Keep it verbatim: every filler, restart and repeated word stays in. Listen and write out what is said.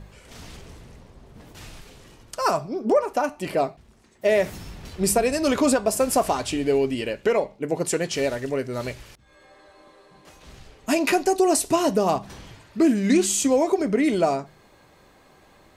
Ah, buona tattica. Eh, mi sta rendendo le cose abbastanza facili, devo dire. Però l'evocazione c'era, che volete da me? Ha incantato la spada! Bellissimo, guarda come brilla!